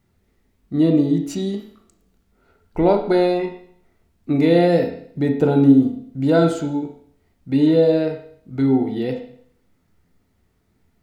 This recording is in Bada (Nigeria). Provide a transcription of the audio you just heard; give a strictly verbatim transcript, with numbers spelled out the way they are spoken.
Nyani ichi klokpe ngeye betrani biasu beye bewoye.